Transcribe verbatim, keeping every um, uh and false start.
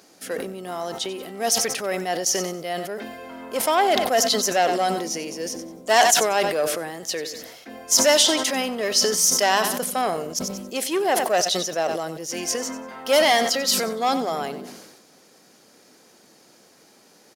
for immunology and respiratory medicine in Denver. If I had questions about lung diseases, that's where I'd go for answers. Specially trained nurses staff the phones. If you have questions about lung diseases, get answers from LungLine.